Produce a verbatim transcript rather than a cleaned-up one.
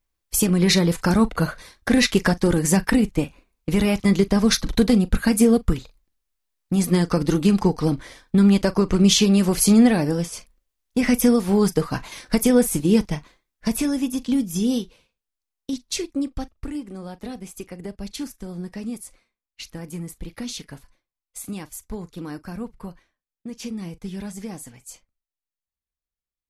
Все мы лежали в коробках, крышки которых закрыты, вероятно, для того, чтобы туда не проходила пыль. Не знаю, как другим куклам, но мне такое помещение вовсе не нравилось. Я хотела воздуха, хотела света, хотела видеть людей и чуть не подпрыгнула от радости, когда почувствовала, наконец, что один из приказчиков, сняв с полки мою коробку, начинает ее развязывать.